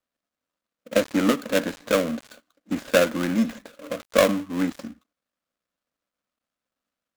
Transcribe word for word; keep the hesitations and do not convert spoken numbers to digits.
As he looked at the stones, he felt relieved for some reason.